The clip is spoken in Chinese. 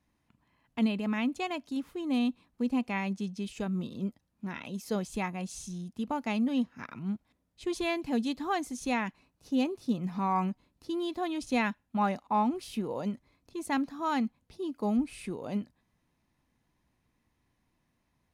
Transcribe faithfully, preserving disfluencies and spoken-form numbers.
安尼連晚借個機會呢，為大家一一說明我所寫嘅詩第八個內涵。首先頭一段是寫天田巷，第二段又寫梅昂船，第三段屁公船。